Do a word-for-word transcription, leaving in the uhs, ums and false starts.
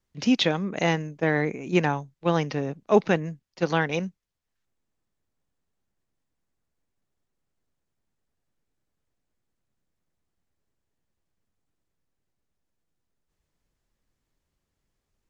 and teach them, and they're, you know, willing to open to learning.